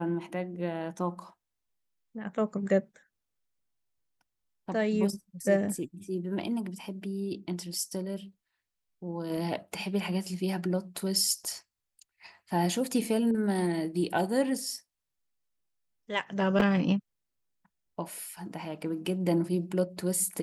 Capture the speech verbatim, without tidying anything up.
محتاج آه، طاقة. لا طاقة بجد. طب طيب بص يا ستي، انتي بما انك بتحبي انترستيلر وبتحبي الحاجات اللي فيها بلوت تويست، فشوفتي فيلم آه، The Others؟ لا ده عبارة عن ايه؟ اوف، ده هيعجبك جدا وفيه بلوت تويست